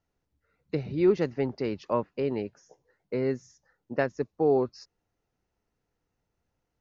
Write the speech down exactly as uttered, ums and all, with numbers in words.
The huge advantage of Enix is that supports